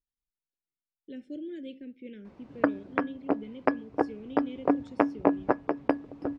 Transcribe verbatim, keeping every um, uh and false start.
La formula dei campionati però non include né promozioni né retrocessioni.